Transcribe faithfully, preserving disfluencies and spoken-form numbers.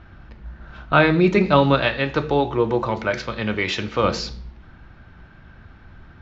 I am meeting Elmer at Interpol Global Complex for Innovation first.